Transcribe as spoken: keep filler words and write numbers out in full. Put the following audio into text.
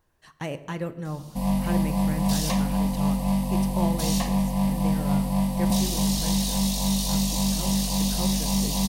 I, I don't know how to make friends. I don't know how to talk. It's all ages, and they're uh, they're feeling the pressure of the culture. The culture is